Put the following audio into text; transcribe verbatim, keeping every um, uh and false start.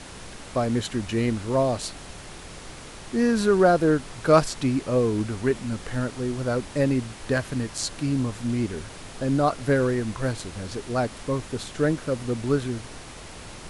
by Mister James Ross. It is a rather gusty ode, written apparently without any definite scheme of meter, and not very impressive, as it lacked both the strength of the blizzard